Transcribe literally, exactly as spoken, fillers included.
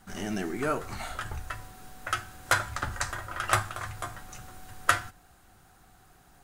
And there we go.